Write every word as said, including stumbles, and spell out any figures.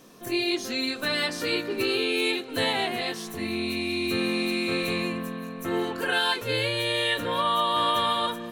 Ти живеш і квітнеш ти, Україно,